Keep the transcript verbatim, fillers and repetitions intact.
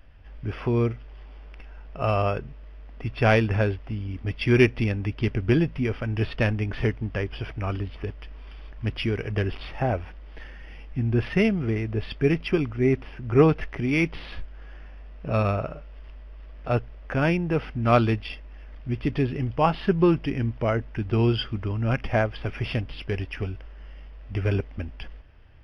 before uh, the child has the maturity and the capability of understanding certain types of knowledge that mature adults have. In the same way, the spiritual growth, growth creates uh, a kind of knowledge which it is impossible to impart to those who do not have sufficient spiritual development.